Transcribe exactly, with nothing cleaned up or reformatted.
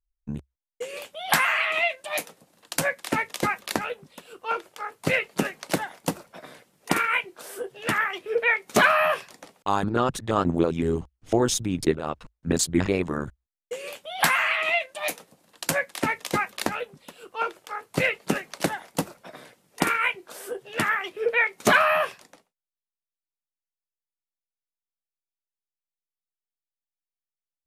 I'm not done, will you? Force beat it up, misbehavior.